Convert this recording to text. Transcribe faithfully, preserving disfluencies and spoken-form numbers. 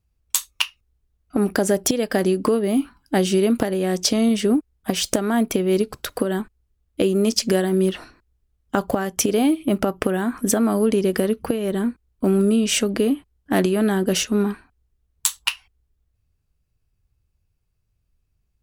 Omukazi atiire karigobe ajwaire empare ya kyenju ashutami aha ntebe erikutukura eine ekigaramiro akwatire empapura z'amahurire garikwera omu maisho ge ariyo nagashoma.